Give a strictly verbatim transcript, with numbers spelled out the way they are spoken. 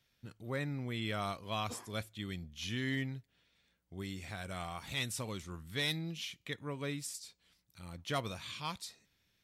When we uh, last left you in June, we had uh, Han Solo's Revenge get released, uh, Jabba the Hutt